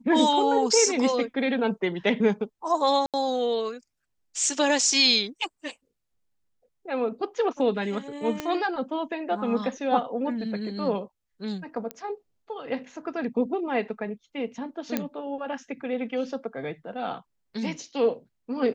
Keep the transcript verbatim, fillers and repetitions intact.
こんなにおー、丁寧にしてすごい。くれるなんて、みたいな。おー、素晴らしい。でも、こっちもそうなりへます。もうそんえ。なの当然だとああ、あ、昔はうんう思ってたけんうん。ど、うん。なんかもうちゃんと約束通りごふんまえとかに来て、ちゃんと仕うん。事を終わらせてくれる業者とかがいたら、え、うん。ちょっと、もう